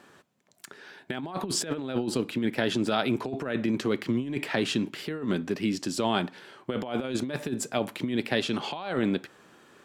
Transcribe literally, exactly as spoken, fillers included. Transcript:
Now, Michael's seven levels of communications are incorporated into a communication pyramid that he's designed, whereby those methods of communication higher in the